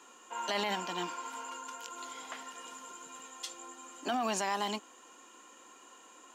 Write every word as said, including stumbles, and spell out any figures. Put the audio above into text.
lalela mntanami noma kwenzakalani